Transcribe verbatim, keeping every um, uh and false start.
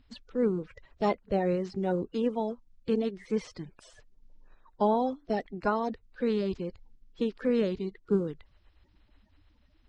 proved that there is no evil in existence. All that God created, he created good.